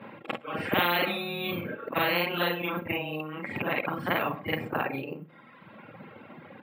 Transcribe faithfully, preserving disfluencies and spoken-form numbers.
study, but then learn new things like outside of just studying.